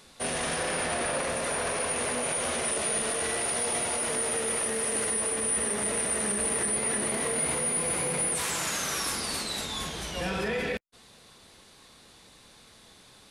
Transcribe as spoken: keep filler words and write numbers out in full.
Now, Dave.